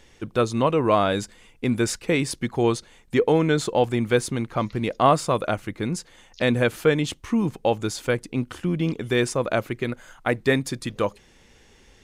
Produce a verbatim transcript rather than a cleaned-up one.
It does not arise in this case because the owners of the investment company are South Africans and have furnished proof of this fact, including their South African identity document.